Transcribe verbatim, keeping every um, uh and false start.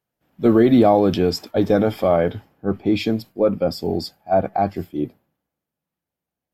The radiologist identified her patient's blood vessels had atrophied.